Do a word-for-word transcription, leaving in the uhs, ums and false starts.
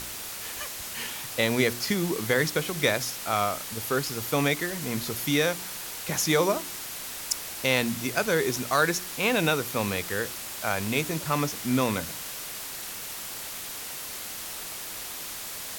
And we have two very special guests. Uh, the first is a filmmaker named Sofia Cacciola, and the other is an artist and another filmmaker, uh, Nathan Thomas Milner.